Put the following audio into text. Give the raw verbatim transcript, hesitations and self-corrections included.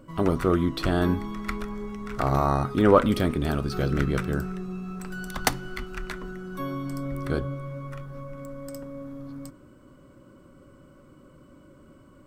I'm going to throw U ten. Uh, you know what? U ten can handle these guys maybe up here. Good.